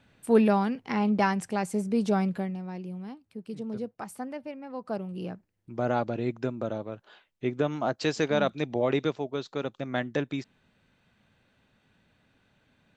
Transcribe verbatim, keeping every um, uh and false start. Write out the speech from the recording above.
Full on and dance classes भी join करने वाली हूँ मैं, क्योंकि जो मुझे एकदम पसंद है फिर मैं वो करूँगी अब। बराबर, एकदम बराबर। एकदम अच्छे से कर, हाँ। अपनी बॉडी पे फोकस कर, अपने मेंटल पीस